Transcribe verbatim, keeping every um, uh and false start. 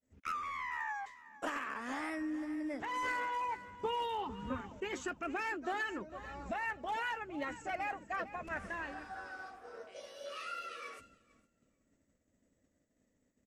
Porra! Deixa pra... Vai andando! Vai embora, menina! Acelera o carro pra matar aí!